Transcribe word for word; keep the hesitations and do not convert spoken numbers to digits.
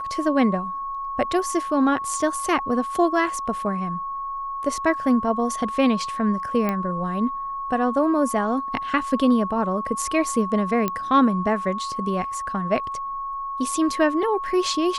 to the window, but Joseph Wilmot still sat with a full glass before him. The sparkling bubbles had vanished from the clear amber wine, but although Moselle, at half a guinea a bottle, could scarcely have been a very common beverage to the ex-convict, he seemed to have no appreciation